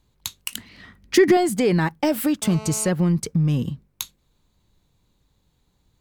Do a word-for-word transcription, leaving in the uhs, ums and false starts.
Children's Day na every twenty-seventh May.